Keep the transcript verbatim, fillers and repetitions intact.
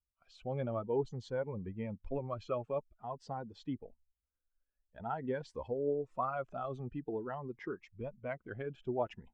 I swung into my bosun saddle and began pulling myself up outside the steeple. And I guess the whole five thousand people around the church bent back their heads to watch me.